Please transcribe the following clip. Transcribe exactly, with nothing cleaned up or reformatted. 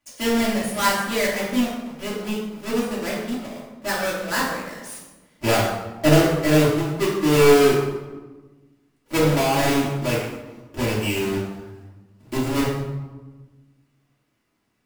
fill in this last year, I think that we, it was the right people that were collaborators. Yeah, and I, and I think that the, from my, like, point of view, isn't it